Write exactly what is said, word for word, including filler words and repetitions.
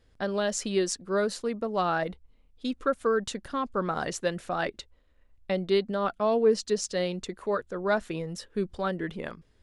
Unless he is grossly belied, he preferred to compromise than fight, and did not always disdain to court the ruffians who plundered him.